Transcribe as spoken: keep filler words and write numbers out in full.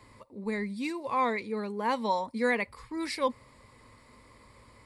where you are at your level, you're at a crucial